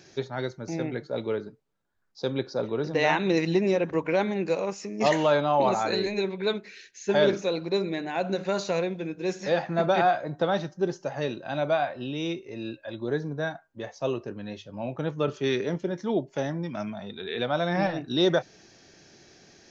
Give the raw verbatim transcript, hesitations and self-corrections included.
حاجه اسمها السمبلكس الجوريزم. سمبلكس الجوريزم ده يا عم اللينير بروجرامنج. اه الله ينور عليك. اللينير بروجرامنج سمبلكس الجوريزم يعني قعدنا فيها شهرين بندرسها. احنا بقى انت ماشي تدرس تحل، انا بقى ليه الالجوريزم ده بيحصل له ترمينيشن؟ ما ممكن يفضل في انفينيت لوب، فاهمني، الى ما لا نهايه. ليه بقى